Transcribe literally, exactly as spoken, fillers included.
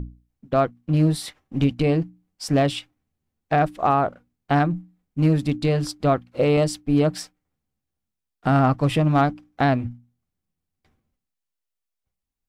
dot news detail slash frm news details dot aspx uh, question mark n.